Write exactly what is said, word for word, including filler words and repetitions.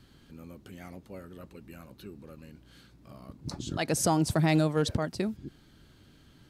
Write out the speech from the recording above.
And then the piano player, because I play piano too, but I mean... Uh, like a Songs for Hangovers part two?